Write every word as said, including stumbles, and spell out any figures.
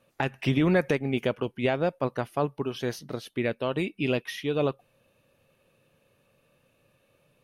Adquirir una tècnica apropiada pel que fa al procés respiratori i l'acció de la comunicació.